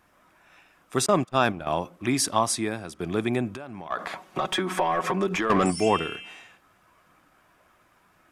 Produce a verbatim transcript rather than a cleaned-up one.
For some time now, Lise Assia has been living in Denmark, not too far from the German border.